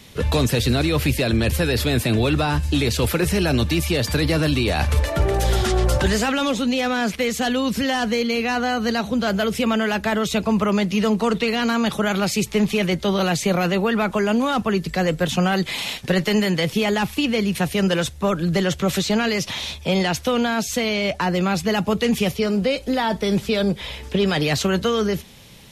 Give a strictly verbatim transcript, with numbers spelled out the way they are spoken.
Concesionario oficial Mercedes-Benz en Huelva les ofrece la noticia estrella del día. Pues les hablamos un día más de salud. La delegada de la Junta de Andalucía, Manuela Caro, se ha comprometido en corto y gana a mejorar la asistencia de toda la Sierra de Huelva. Con la nueva política de personal pretenden, decía, la fidelización de los, de los profesionales en las zonas, eh, además de la potenciación de la atención primaria. Sobre todo de